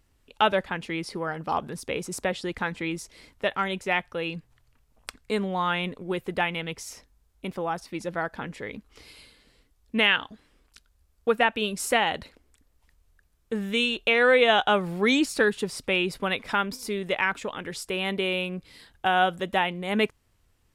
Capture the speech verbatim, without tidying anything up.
other countries who are involved in space, especially countries that aren't exactly in line with the dynamics and philosophies of our country. Now, with that being said, the area of research of space when it comes to the actual understanding of the dynamic